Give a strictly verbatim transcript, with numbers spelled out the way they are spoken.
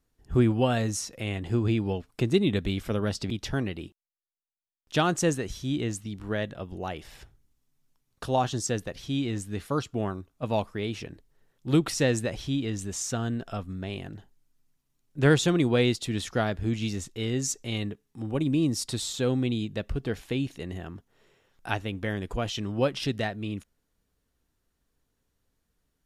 who he was and who he will continue to be for the rest of eternity. John says that he is the bread of life. Colossians says that he is the firstborn of all creation. Luke says that he is the Son of Man. There are so many ways to describe who Jesus is and what he means to so many that put their faith in him. I think bearing the question, what should that mean?